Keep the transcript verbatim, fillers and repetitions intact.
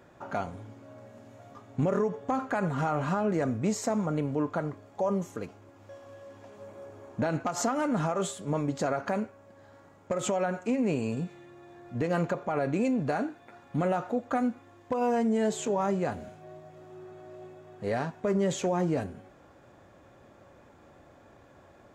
merupakan hal-hal yang bisa menimbulkan konflik. Dan pasangan harus membicarakan persoalan ini dengan kepala dingin dan melakukan penyesuaian. Ya, penyesuaian.